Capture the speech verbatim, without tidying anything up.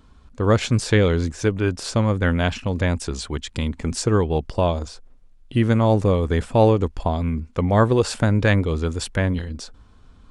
The Russian sailors exhibited some of their national dances, which gained considerable applause, even although they followed upon the marvelous fandangos of the Spaniards.